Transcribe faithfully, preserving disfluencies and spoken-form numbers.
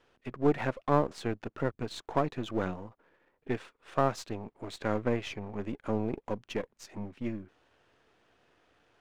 It would have answered the purpose quite as well if fasting or starvation were the only objects in view.